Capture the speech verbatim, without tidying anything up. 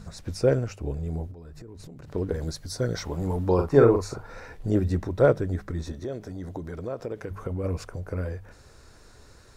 специально, чтобы он не мог баллотироваться, ну, предполагаемо специально, чтобы он не мог баллотироваться ни в депутаты, ни в президенты, ни в губернатора, как в Хабаровском крае.